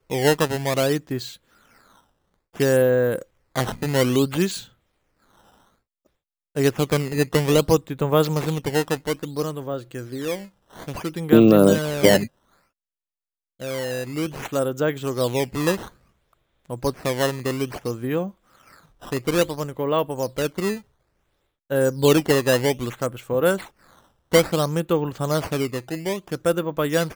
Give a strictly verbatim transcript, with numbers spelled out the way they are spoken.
ο Γόκαπο Μωραΐτης και ας πούμε ο Λούτζης. Γιατί, θα τον, γιατί τον βλέπω ότι τον βάζει μαζί με τον Γόκαπο, οπότε μπορεί να τον βάζει και δύο. Στο shooting guard είναι yeah. ε, Λούτζης, Φλαρετζάκης, Ροκαβόπουλος. Οπότε θα βάλουμε τον Λούτζη στο δύο. Στο τρία Παπα-Νικολάου, Παπαπέτρου. Ε, μπορεί και ο Ροκαβόπουλος κάποιες φορές. τέσσερα Μήτογλου, Θανάσης Χαριωτοκούμπο. Και πέντε Παπαγιάννης